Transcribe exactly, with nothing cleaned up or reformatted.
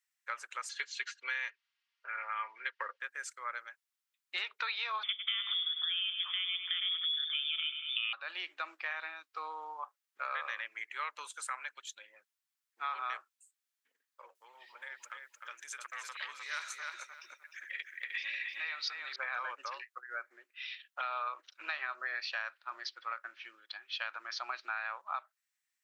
कल से class fifth sixth में हमने पढ़ते थे इसके बारे में। एक तो ये हो बादल ही एकदम कह रहे हैं तो नहीं नहीं, नहीं मीटियोर तो उसके सामने कुछ नहीं है। हाँ हाँ मैंने मैंने गलती से थोड़ा सा बोल दिया। नहीं हम सुन नहीं पाए, बताओ कोई बात नहीं। आ, नहीं हमें शायद हम इस पे थोड़ा कंफ्यूज हैं, शायद हमें समझ ना आया हो। आप